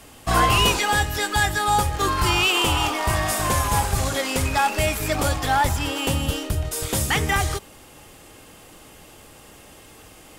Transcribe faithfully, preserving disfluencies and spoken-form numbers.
Aici v-ați văzut o puchina, Urlinda peste potrazi.